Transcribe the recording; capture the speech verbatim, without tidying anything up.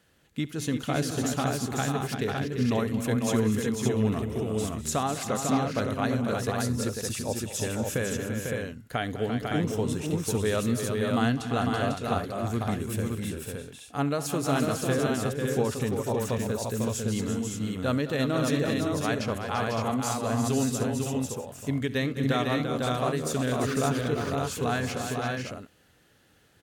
gibt es im Kreis Rixhausen keine bestätigten Neuinfektionen mit Corona. Die Zahl stagniert bei dreihundertsechsundsiebzig offiziellen Fällen. Kein Grund, unvorsichtig zu werden, meint Landrat Kai-Uwe Bielefeld. Anlass für sein Appell ist das bevorstehende Opferfest der Muslime. Damit erinnern sie an die Bereitschaft Abrahams, seinen Sohn zu opfern. Im Gedenken daran wird traditionell geschlachtetes Fleisch, Fleisch